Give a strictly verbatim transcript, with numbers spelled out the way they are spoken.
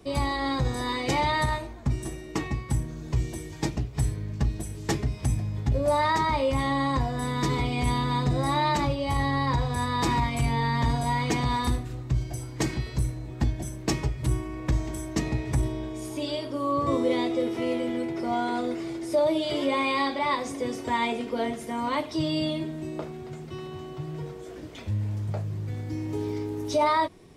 Layang-layang, layang-layang, layang-layang, segura teu filho no colo, sorria e abraça teus pais enquanto estão aqui. Que a